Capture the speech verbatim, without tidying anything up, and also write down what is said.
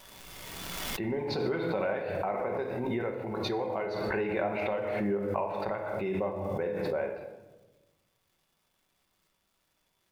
Die Münze Österreich arbeitet in ihrer Funktion als Prägeanstalt für Auftraggeber weltweit.